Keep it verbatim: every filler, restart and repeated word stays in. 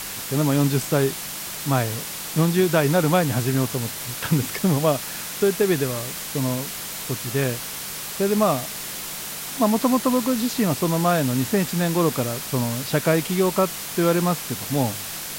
でね、まあ、よんじゅっさいまえよんじゅう代になる前に始めようと思ってたんですけども、まあ、そういった意味ではその時で、それでまあもともと僕自身はその前のにせんいちねん頃からその社会起業家と言われますけども、